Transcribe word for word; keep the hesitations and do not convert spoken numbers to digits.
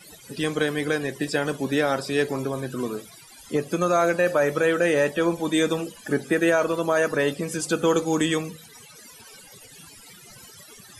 A T M പ്രേമികളെ ഞെട്ടിച്ചാണ് പുതിയ R C I കൊണ്ടുവന്നിട്ടുള്ളത്. എത്തുന്നതാകട്ടെ വൈബ്രയുടെ ഏറ്റവും പുതിയതും കൃത്യതയാർന്നതുമായ ബ്രേക്കിംഗ് സിസ്റ്റത്തോടു കൂടിയും